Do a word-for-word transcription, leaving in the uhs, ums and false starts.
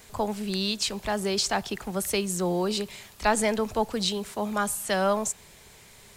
convite, um prazer estar aqui com vocês hoje, trazendo um pouco de informação.